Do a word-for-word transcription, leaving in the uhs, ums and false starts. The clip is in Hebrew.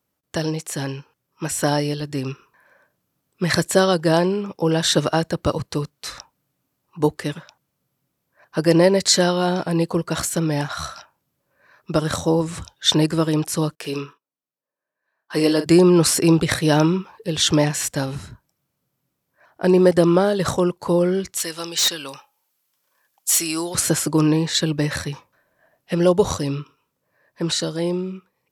טל ניצן, מסע הילדים. מחצר הגן עולה שבעת הפעוטות. בוקר. הגננת שרה, אני כל כך שמח. ברחוב שני גברים צועקים. הילדים נוסעים בחיים אל שמי הסתיו. אני מדמה לכל קול צבע משלו. ציור ססגוני של בכי. הם לא בוכים. הם שרים